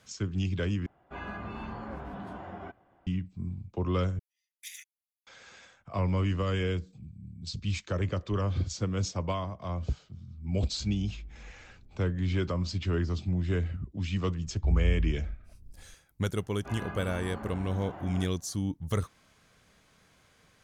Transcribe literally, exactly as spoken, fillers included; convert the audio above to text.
se v nich dají podle Almaviva je spíš karikatura Seme Saba a mocných, takže tam si člověk zase může užívat více komédie. Metropolitní opera je pro mnoho umělců vrch